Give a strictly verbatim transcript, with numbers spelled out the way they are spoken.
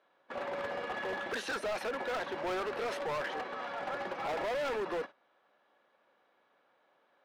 Quando precisasse era o carro de boi, era o transporte. Agora mudou.